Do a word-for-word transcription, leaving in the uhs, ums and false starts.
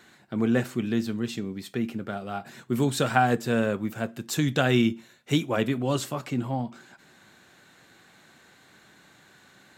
and we're left with Liz and Rishi. We'll be speaking about that. We've also had uh, we've had the two day heat wave. It was fucking hot.